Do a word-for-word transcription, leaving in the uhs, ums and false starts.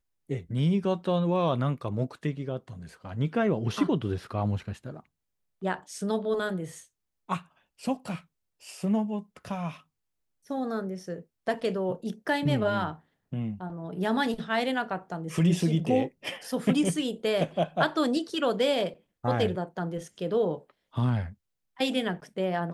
え、新潟はなんか目的があったんですか？ に 回はお仕あ、事ですか？もしかしたら。いや、スノボなんです。あ、そっか。スノボか。そうなんです。だけど、いっかいうんうん。めは、うん。あの、山に入れなかったんです。降りす雪、ご、ぎて。そう、降りすぎて、あとにキロでホテルはい。だったんですけど、はい。入れなくて、あの、